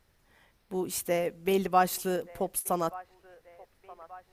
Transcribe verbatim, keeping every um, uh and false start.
Bu işte belli başlı pop sanat